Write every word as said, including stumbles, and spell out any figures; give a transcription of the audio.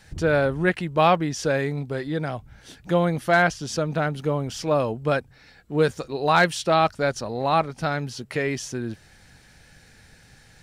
Uh, Ricky Bobby saying, but you know, going fast is sometimes going slow. But with livestock, that's a lot of times the case. That is